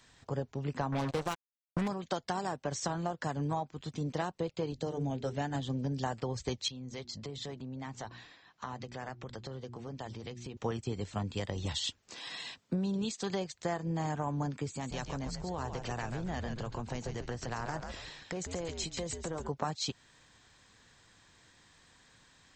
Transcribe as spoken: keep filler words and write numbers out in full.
cu Republica Moldova. Numărul total al persoanelor care nu au putut intra pe teritoriul moldovean, ajungând la două sute cincizeci de joi dimineața, a declarat purtătorul de cuvânt al Direcției Poliției de Frontieră Iași. Ministrul de Externe român, Cristian Diaconescu, a declarat vineri într-o conferință de presă la Arad că este, citesc, preocupat și